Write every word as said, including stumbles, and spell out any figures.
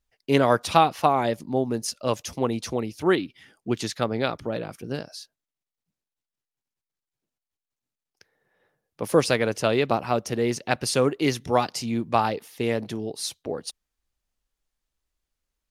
in our top five moments of twenty twenty-three, which is coming up right after this. But first, I got to tell you about how today's episode is brought to you by FanDuel Sports.